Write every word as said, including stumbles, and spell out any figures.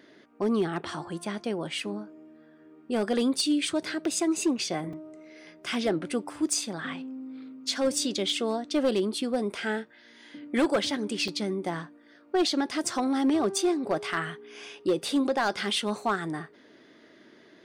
我女儿跑回家对我说，有个邻居说他不相信神，她忍不住哭起来，抽泣着说，这位邻居问她，如果上帝是真的，为什么他从来没有见过他，也听不到他说话呢？